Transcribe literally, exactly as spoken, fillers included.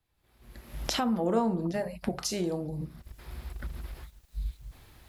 참 어려운 문제네, 복지 이런 거는.